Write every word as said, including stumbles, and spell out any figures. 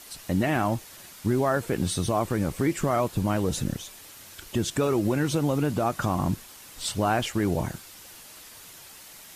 And now, Rewire Fitness is offering a free trial to my listeners. Just go to winnersunlimited dot com slash rewire.